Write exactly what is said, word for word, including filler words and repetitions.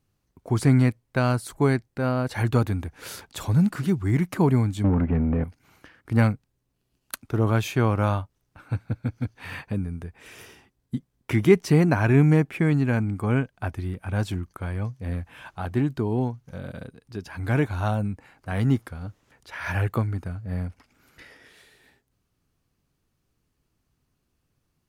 고생했다, 수고했다, 잘 도와준다. 저는 그게 왜 이렇게 어려운지 모르겠네요. 그냥 들어가 쉬어라 했는데 이, 그게 제 나름의 표현이라는 걸 아들이 알아줄까요? 예, 아들도 에, 이제 장가를 간 나이니까 잘 알 겁니다. 예.